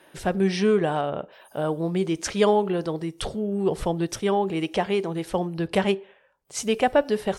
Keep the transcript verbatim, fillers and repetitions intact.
Le fameux jeu là, euh, où on met des triangles dans des trous en forme de triangle et des carrés dans des formes de carrés. S'il est capable de faire